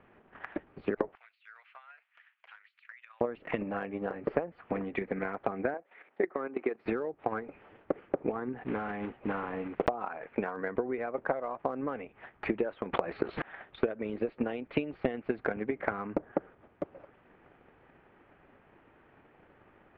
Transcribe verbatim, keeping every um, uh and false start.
zero point zero five times three dollars and ninety-nine cents. When you do the math on that, you're going to get zero point one nine nine five. Now remember, we have a cutoff on money, two decimal places. So that means this nineteen cents is going to become